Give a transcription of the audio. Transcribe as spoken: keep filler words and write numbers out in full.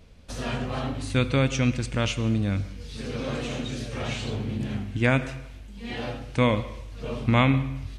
Все то, о чем ты спрашивал меня. Яд, то, мам,